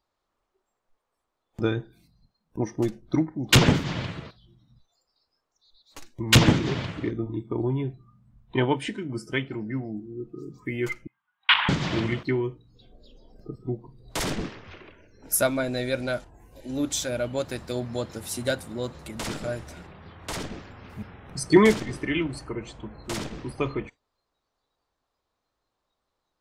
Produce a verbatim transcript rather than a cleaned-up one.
Да. Может, мой труп утонул? Рядом никого нет. Я вообще как бы страйкер убил хаешку. Улетела. Как рука. Самое, наверное, лучшее работа это у ботов. Сидят в лодке, отдыхают. С кем я перестреливался, короче, тут в кустах хочу.